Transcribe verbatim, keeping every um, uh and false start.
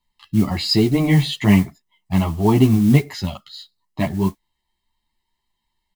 You are saving your strength and avoiding mix-ups that will